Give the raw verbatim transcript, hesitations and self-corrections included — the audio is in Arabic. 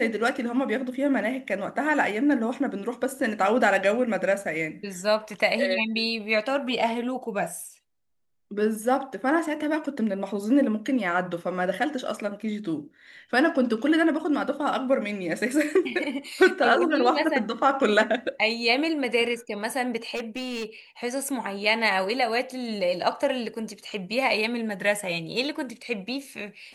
زي دلوقتي اللي هم بياخدوا فيها مناهج، كان وقتها على ايامنا اللي هو احنا بنروح بس نتعود على جو المدرسة يعني. بالظبط، تأهيل يعني بي- بيعتبر بيأهلوكوا بس. بالظبط. فانا ساعتها بقى كنت من المحظوظين اللي ممكن يعدوا، فما دخلتش اصلا كي جي اتنين. فانا كنت كل ده انا باخد مع دفعه اكبر مني اساسا. كنت طب اصغر قوليلي واحده في مثلا، الدفعه كلها. ايام المدارس كان مثلا بتحبي حصص معينة، او ايه الاوقات ال- الاكتر اللي كنت بتحبيها ايام المدرسة؟ يعني ايه اللي كنت بتحبيه في